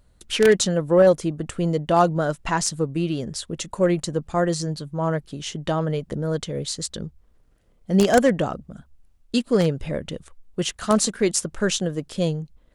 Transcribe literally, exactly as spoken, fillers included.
Puritan of royalty between the dogma of passive obedience, which according to the partisans of monarchy should dominate the military system, and the other dogma, equally imperative, which consecrates the person of the king